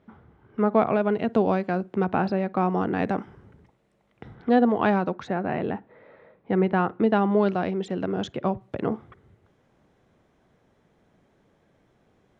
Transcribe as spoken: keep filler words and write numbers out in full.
Mä koen olevan etuoikeutettu, että mä pääsen jakamaan näitä, näitä mun ajatuksia teille ja mitä, mitä on muilta ihmisiltä myöskin oppinut.